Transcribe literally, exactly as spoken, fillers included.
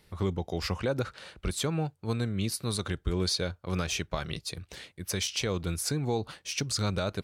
глибоко у шухлядах, при цьому вони міцно закріпилися в нашій пам'яті. І це ще один символ, щоб згадати